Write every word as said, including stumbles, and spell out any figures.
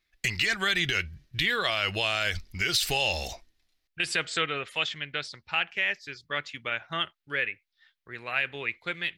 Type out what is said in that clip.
and get ready to D I Y this fall. This episode of the Flushing and Dustin podcast is brought to you by Hunt Ready. Reliable equipment